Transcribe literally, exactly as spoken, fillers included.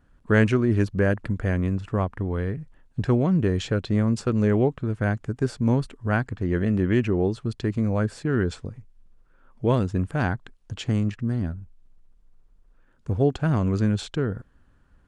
Gradually his bad companions dropped away, until one day Chatillon suddenly awoke to the fact that this most rackety of individuals was taking life seriously, was, in fact, a changed man. The whole town was in a stir.